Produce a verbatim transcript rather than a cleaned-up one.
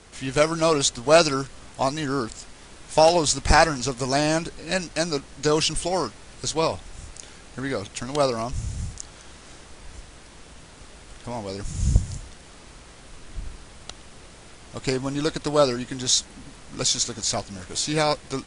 If you've ever noticed, the weather on the earth follows the patterns of the land and, and the, the ocean floor as well. Here we go. Turn the weather on. Come on, weather. Okay, when you look at the weather, you can just, let's just look at South America. See how the,